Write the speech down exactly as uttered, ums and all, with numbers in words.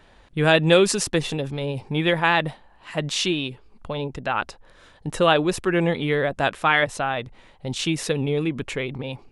You had no suspicion of me, neither had, had she, pointing to Dot, until I whispered in her ear at that fireside, and she so nearly betrayed me.